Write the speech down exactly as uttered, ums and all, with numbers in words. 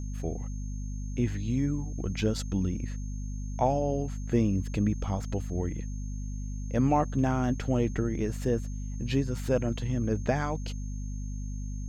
for. If you will just believe, all things can be possible for you. In Mark nine twenty-three, it says, Jesus said unto him, If thou